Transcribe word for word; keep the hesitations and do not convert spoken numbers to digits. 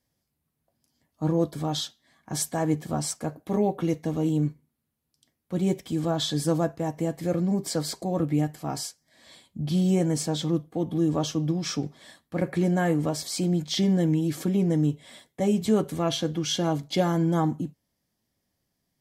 Род ваш оставит вас, как проклятого им. Предки ваши завопят и отвернутся в скорби от вас. Гиены сожрут подлую вашу душу. Проклинаю вас всеми джиннами и флинами. Да идет ваша душа в Джааннам и